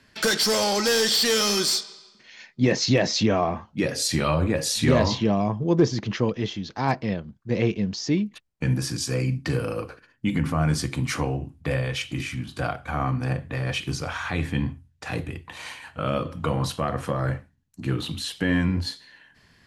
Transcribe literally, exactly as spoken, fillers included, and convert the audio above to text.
Control issues. Yes, yes, y'all. Yes, y'all. Yes, y'all. Yes, y'all. Well, this is Control Issues. I am the A M C. And this is A-Dub. You can find us at control dash issues dot com. That dash is a hyphen. Type it. Uh, go on Spotify. Give us some spins.